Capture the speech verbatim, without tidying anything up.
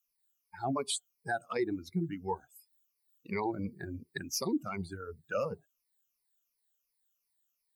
how much that item is going to be worth, you know, and, and, and sometimes they're a dud.